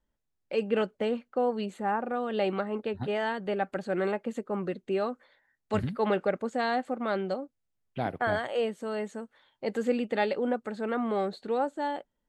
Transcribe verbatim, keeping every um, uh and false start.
Es grotesco, bizarro, la imagen que Ajá. queda de la persona en la que se convirtió, porque Ujú. como el cuerpo se va deformando, Claro, claro. nada, eso, eso. Entonces, literal, una persona monstruosa